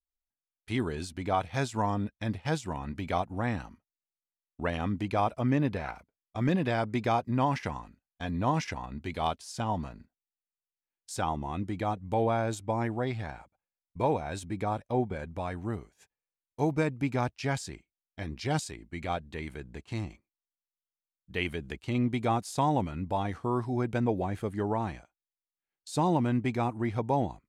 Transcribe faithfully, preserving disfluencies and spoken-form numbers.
Perez begot Hezron, and Hezron begot Ram. Ram begot Amminadab. Amminadab begot Nahshon, and Nahshon begot Salmon. Salmon begot Boaz by Rahab. Boaz begot Obed by Ruth. Obed begot Jesse, and Jesse begot David the king. David the king begot Solomon by her who had been the wife of Uriah. Solomon begot Rehoboam,